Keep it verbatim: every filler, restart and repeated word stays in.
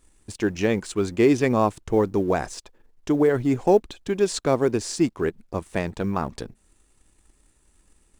Mister Jenks was gazing off toward the west, to where he hoped to discover the secret of Phantom Mountain.